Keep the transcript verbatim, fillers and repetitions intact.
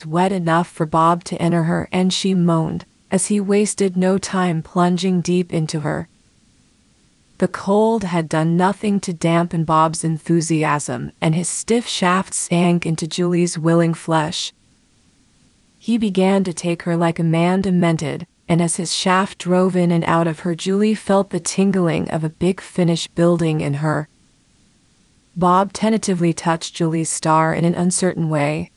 wet enough for Bob to enter her, and she moaned as he wasted no time plunging deep into her. The cold had done nothing to dampen Bob's enthusiasm, and his stiff shaft sank into Julie's willing flesh. He began to take her like a man demented, and as his shaft drove in and out of her, Julie felt the tingling of a big finish building in her. Bob tentatively touched Julie's star in an uncertain way,